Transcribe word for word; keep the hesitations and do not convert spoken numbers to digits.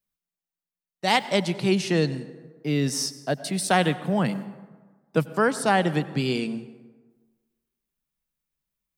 That education is a two-sided coin. The first side of it being,